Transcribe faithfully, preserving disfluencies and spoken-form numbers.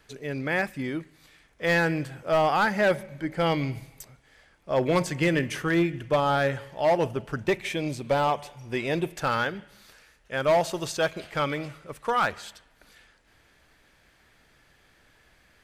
in Matthew, and uh, I have become uh, once again intrigued by all of the predictions about the end of time and also the second coming of Christ.